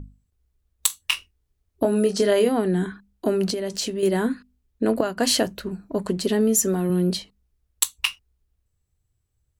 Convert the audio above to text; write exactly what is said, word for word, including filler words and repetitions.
Omumigira yoona, omugyera Kibira n'ogwakashatu okugira amaizi marungi.